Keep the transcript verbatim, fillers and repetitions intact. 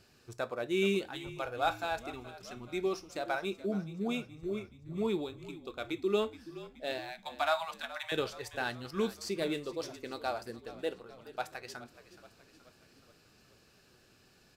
Está por allí, hay un par de bajas, tiene momentos emotivos. O sea, para mí un muy, muy, muy buen quinto capítulo. Eh, comparado con los tres primeros está años luz. Sigue habiendo cosas que no acabas de entender, porque con el pasta que se han...